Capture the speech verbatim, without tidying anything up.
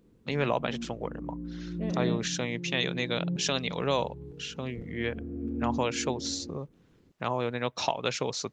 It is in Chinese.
因为老板是中国人嘛，他有生鱼片，有那个生牛肉、生鱼，然后寿司，然后有那种烤的寿司，